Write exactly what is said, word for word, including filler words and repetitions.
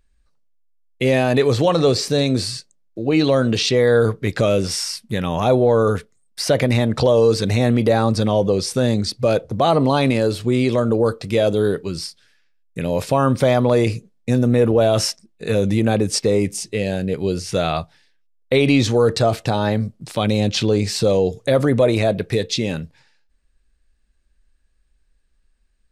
And it was one of those things we learned to share because, you know, I wore secondhand clothes and hand-me-downs and all those things. But the bottom line is we learned to work together. It was, you know, a farm family in the Midwest, uh, the United States. And it was, uh, eighties were a tough time financially. So everybody had to pitch in.